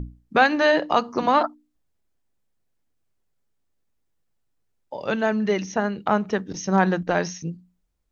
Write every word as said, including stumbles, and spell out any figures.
Ben de aklıma o önemli değil. Sen Anteplisin halledersin.